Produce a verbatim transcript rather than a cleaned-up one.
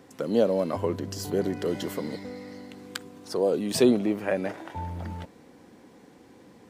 Me, I don't want to hold it. It's very dodgy for me. So uh, you say you live Henne?